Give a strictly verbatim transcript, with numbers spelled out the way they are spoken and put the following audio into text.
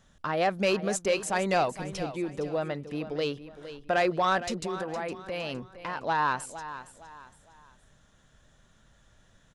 I have made mistakes, I know, continued the woman feebly, but I want to do the right thing, at last.